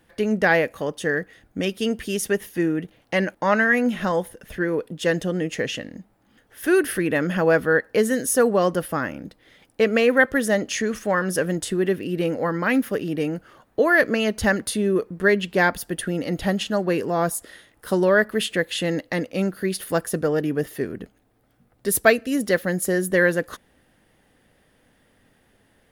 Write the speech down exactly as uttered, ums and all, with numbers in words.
diet culture, making peace with food, and honoring health through gentle nutrition. Food freedom, however, isn't so well defined. It may represent true forms of intuitive eating or mindful eating, or it may attempt to bridge gaps between intentional weight loss, caloric restriction, and increased flexibility with food. Despite these differences, there is a